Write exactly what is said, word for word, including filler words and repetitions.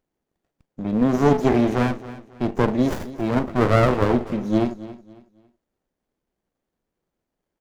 Les nouveaux dirigeants établissent et encouragent à étudier